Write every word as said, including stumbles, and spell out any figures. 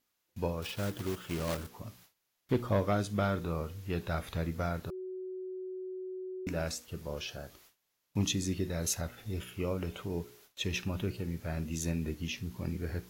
باشد رو خیال کن. یه کاغذ بردار، یه دفتری بردار. است که باشد. اون چیزی که در صفحه خیال تو چشماتو که میبندی زندگیش میکنی بهت